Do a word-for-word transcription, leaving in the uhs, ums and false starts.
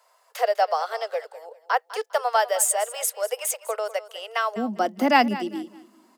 ಥರದ ವಾಹನಗಳಿಗೂ ಅತ್ಯುತ್ತಮವಾದ ಸರ್ವಿಸ್ ಒದಗಿಸಿಕೊಡೋದಕ್ಕೆ ನಾವು ಬದ್ಧರಾಗಿದ್ದೀವಿ.